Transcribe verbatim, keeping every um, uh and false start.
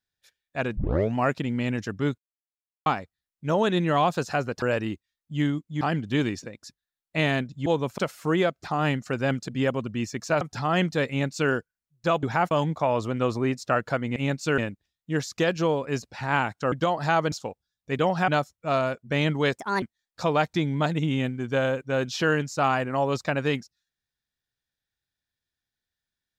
at a marketing manager boot. Why? No one in your office has the ready. You you time to do these things, and you will have to free up time for them to be able to be successful. Time to answer double. You have phone calls when those leads start coming. Answer and your schedule is packed, or you don't have enough. They don't have enough uh, bandwidth on collecting money and the the insurance side and all those kind of things.